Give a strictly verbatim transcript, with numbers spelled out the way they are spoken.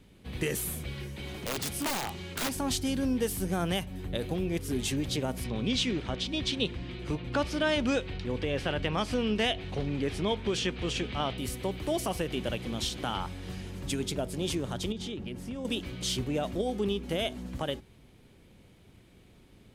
です。え実は解散しているんですがね、え今月じゅういちがつのにじゅうはちにちに復活ライブ予定されてますんで、今月のプッシュプッシュアーティストとさせていただきました。じゅういちがつにじゅうはちにち月曜日、渋谷オーブにてパレット